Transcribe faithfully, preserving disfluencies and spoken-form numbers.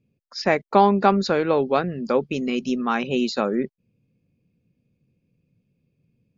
石崗金水路搵唔到便利店買汽水